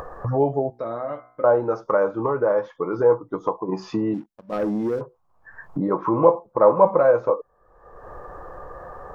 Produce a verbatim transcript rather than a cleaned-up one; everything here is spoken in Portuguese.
vou voltar para ir nas praias do Nordeste, por exemplo, que eu só conheci a Bahia, e eu fui uma, para uma praia só.